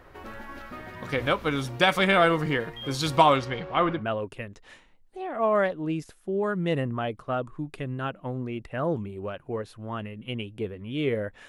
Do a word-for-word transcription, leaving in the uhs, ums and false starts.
Okay, nope, but it was definitely right over here. This just bothers me. Why would it... Mellowkent. There are at least four men in my club who can not only tell me what horse won in any given year,